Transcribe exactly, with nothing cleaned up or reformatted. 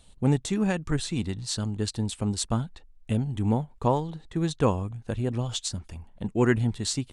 When the two had proceeded some distance from the spot, M. Dumont called to his dog that he had lost something, and ordered him to seek